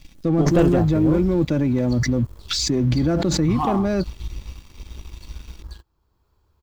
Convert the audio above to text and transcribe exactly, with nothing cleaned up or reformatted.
तो मतलब मैं जंगल में उतर गया, मतलब से गिरा तो सही हाँ। पर मैं